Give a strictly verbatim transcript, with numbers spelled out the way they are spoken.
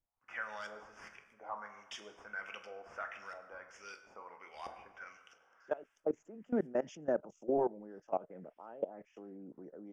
Carolina's coming to its inevitable second round exit, so it'll be Washington. I, I think you had mentioned that before when we were talking, but I actually we, we